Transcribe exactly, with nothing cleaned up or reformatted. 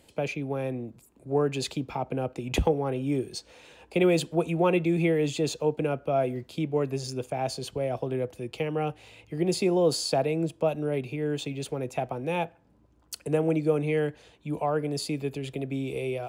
especially when words just keep popping up that you don't want to use. Okay, anyways, what you want to do here is just open up uh, your keyboard. This is the fastest way. I'll hold it up to the camera. You're going to see a little settings button right here, so you just want to tap on that. And then when you go in here, you are going to see that there's going to be a,